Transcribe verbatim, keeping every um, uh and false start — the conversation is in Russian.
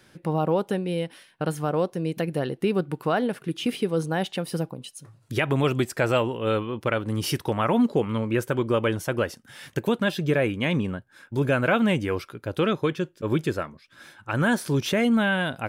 поворотами, разворотами и так далее. Ты вот буквально, включив его, знаешь, чем все закончится. Я бы, может быть, сказал, правда, не ситком, а ромком, но я с тобой глобально согласен. Так вот, наша героиня Амина, благонравная девушка, которая хочет выйти замуж. Она случайно